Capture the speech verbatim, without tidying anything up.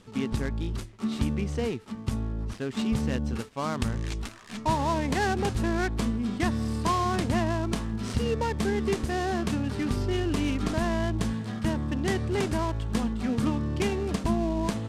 be a turkey, she'd be safe. So she said to the farmer, I am a turkey, yes I am. See my pretty feathers, you silly man. Definitely not what you're looking for.